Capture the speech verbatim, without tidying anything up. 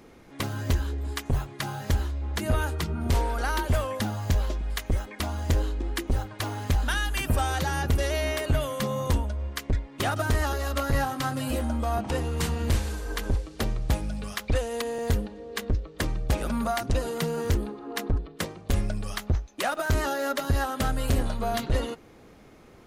Mbappe, Mbappe, Mbappe.